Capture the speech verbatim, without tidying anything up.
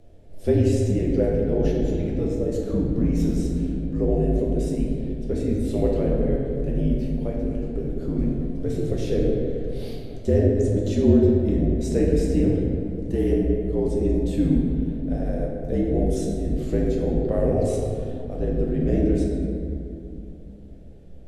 Face the Atlantic Ocean, so you get those nice cool breezes blown in from the sea, especially in the summertime where they need quite a little bit of cooling, especially for shelling. Then it's matured in stainless steel, then goes into uh, eight months in French oak barrels, and then the remainders